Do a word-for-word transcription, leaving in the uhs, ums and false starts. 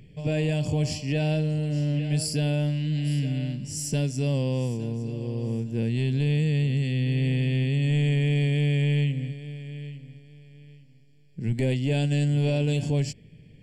و خوشگل میسن سزادای لی رگیانن ولی خوش